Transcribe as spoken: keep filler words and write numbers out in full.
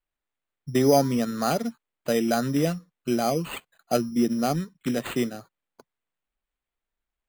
Viu a Myanmar, Tailàndia, Laos, el Vietnam i la Xina.